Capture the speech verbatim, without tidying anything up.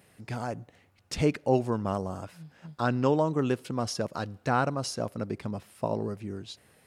God, take over my life. Mm-hmm. I no longer live to myself. I die to myself and I become a follower of yours.